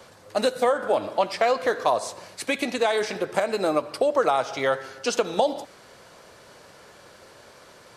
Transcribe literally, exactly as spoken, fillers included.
And the third one, on childcare costs. Speaking to the Irish Independent in October last year, just a month